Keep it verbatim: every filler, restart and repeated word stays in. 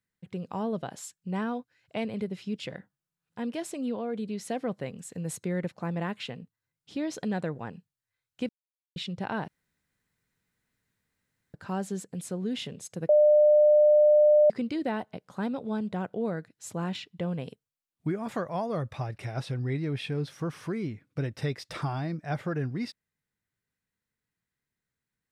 affecting all of us, now and into the future. I'm guessing you already do several things in the spirit of climate action. Here's another one. Give information to us. The causes and solutions to the You can do that at climate one dot org slash donate. We offer all our podcasts and radio shows for free, but it takes time, effort, and research.